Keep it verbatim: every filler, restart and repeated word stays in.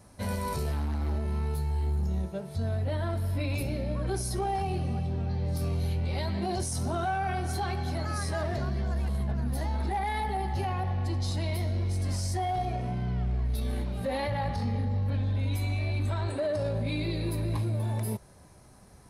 Never thought I'd feel this way, and as far as I can say, I'm not glad I got the chance to say that I do believe I love you.